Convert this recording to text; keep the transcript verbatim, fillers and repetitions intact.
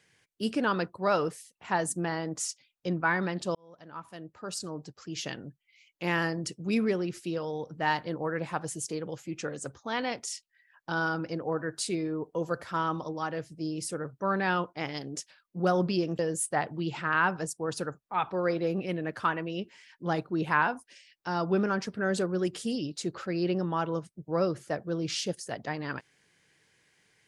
economic growth has meant environmental and often personal depletion. And we really feel that in order to have a sustainable future as a planet, um, in order to overcome a lot of the sort of burnout and well-being that we have as we're sort of operating in an economy like we have, uh, women entrepreneurs are really key to creating a model of growth that really shifts that dynamic.